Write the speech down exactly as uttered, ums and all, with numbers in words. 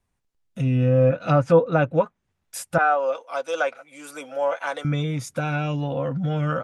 Yeah. Uh, so like what style are they like usually more anime style or more